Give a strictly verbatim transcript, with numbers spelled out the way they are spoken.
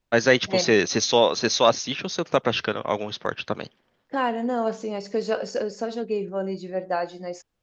Mas aí, tipo, É. você você só, você só assiste ou você tá praticando algum esporte também? Cara, não, assim, acho que eu, jo- eu só joguei vôlei de verdade na escola.